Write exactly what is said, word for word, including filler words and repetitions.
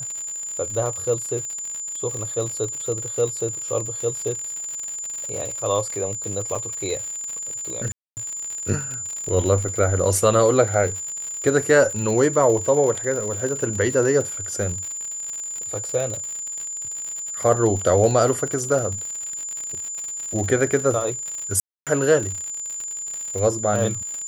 فالدهب خلصت، سخنة خلصت، وصدر خلصت، وشرب خلصت، يعني خلاص كده ممكن نطلع تركيا يعني. والله فكرة حلوة. اصل انا هقول لك حاجة، كده كده نويبع وطابا والحاجات والحتت البعيدة ديت فكسان فكسانة حر وبتاع، وهم قالوا فاكس دهب، وكده كده طيب الساحل غالي غصب عننا. حلو